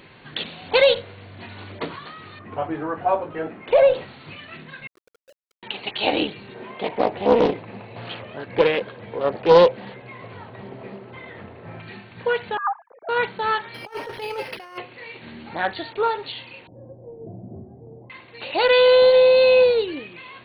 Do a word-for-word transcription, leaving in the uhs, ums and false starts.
Kitty! Puppy's a Republican. Kitty! Get the kitty! Get the kitty! Look at it! Look at it! Poor Sock! Poor Sock! Once a famous cat. Now just lunch. Kitty!